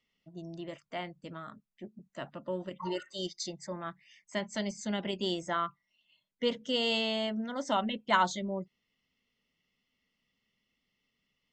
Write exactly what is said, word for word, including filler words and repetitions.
di- divertente, ma più cioè, proprio per divertirci, insomma, senza nessuna pretesa. Perché non lo so, a me piace molto.